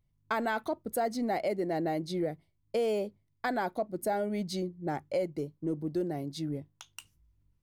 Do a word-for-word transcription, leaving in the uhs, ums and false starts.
A na-akọpụta ji na ede na Naịjirịa? Ee, a na-akọpụta nri ji na ede n'obodo Naịjirịa.